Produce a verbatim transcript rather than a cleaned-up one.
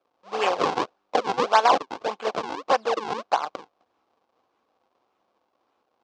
Viene, diceva Lassi completamente addormentato.